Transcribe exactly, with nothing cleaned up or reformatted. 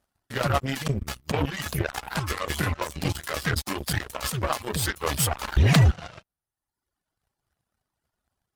Garamirim, Bolívia, trazendo as músicas exclusivas pra você dançar.